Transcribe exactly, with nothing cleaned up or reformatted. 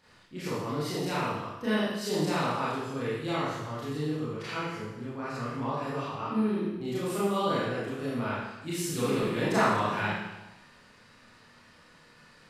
一手房的限价了嘛，对，限价的话就会一二手房之间就会有个差值，你就把它想成茅台就好了，嗯，你这个分包的人呢，你就可以买一四九九原价茅台，